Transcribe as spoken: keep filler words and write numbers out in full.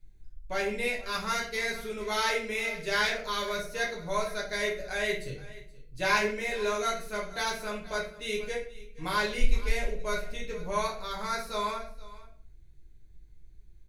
पहिने अहाँकेँ सुनवाइमे जायब आवश्यक भऽ सकैत अछि, जाहिमे लगक सबटा सम्पत्तिक मालिककेँ उपस्थित भऽ अहाँसँ